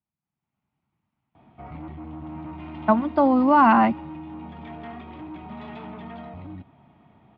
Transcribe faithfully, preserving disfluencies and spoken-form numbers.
Giống tôi quá à.